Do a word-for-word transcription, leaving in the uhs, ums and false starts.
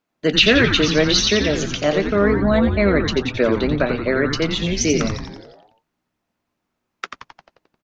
The church is registered as a Category one heritage building by Heritage New Zealand.